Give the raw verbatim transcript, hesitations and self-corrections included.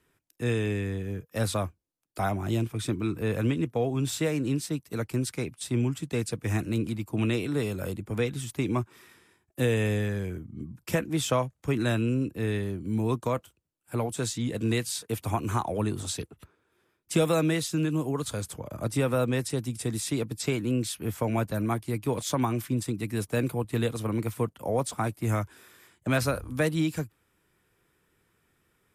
øh, altså dig og mig, Jan, for eksempel, øh, almindelige borgere uden serien indsigt eller kendskab til multidatabehandling i de kommunale eller i de private systemer, øh, kan vi så på en eller anden øh, måde godt have lov til at sige, at Nets efterhånden har overlevet sig selv. De har været med siden nitten otteogtres, tror jeg, og de har været med til at digitalisere betalingsformer i Danmark. De har gjort så mange fine ting. De har givet os dankort, de har lært os, hvordan man kan få et overtræk. De har, jamen altså, hvad de ikke har